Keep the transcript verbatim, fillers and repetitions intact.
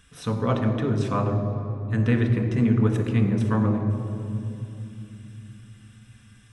So brought him to his father, and David continued with the king as formerly.